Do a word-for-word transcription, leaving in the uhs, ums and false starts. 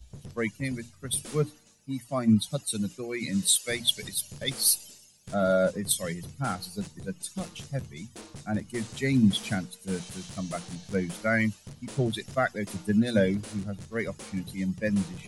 break-in with Chris Wood. He finds Hudson Odoi in space, but his pace, uh, it's, sorry, his pass is a, is a touch heavy, and it gives James a chance to, to come back and close down. He pulls it back though to Danilo, who has a great opportunity and bends his